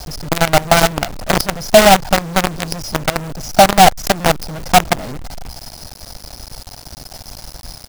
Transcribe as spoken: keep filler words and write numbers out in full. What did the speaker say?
us to be in alignment. And so the Solar Code really gives us the ability to send that signal to the company.